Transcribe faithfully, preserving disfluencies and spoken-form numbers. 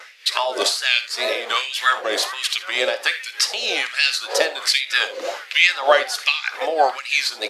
all the sets. He knows where everybody's supposed to be, and I think the team has the tendency to be in the right spot more when he's in the